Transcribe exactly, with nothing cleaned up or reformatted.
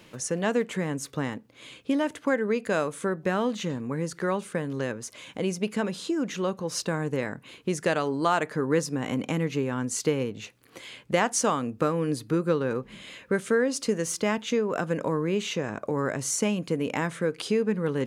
Another transplant. He left Puerto Rico for Belgium, where his girlfriend lives, and he's become a huge local star there. He's got a lot of charisma and energy on stage. That song, Bones Boogaloo, refers to the statue of an Orisha, or a saint in the Afro-Cuban religion.